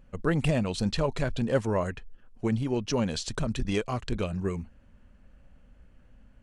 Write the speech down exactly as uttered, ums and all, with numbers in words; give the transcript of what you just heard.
Bring candles and tell Captain Everard when he will join us to come to the octagon room.